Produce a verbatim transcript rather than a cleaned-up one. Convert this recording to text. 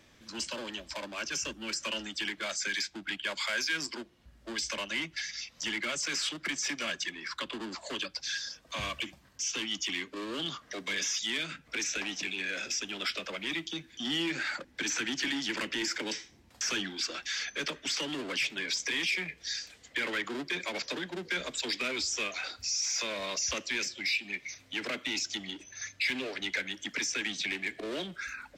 в двустороннем формате. С одной стороны делегация Республики Абхазия, с другой стороны делегация сопредседателей, в которую входят а, представители ООН, ОБСЕ, представители Соединенных Штатов Америки и представители Европейского Союза. Это установочные встречи в первой группе, а во второй группе обсуждаются с соответствующими европейскими чиновниками и представителями ООН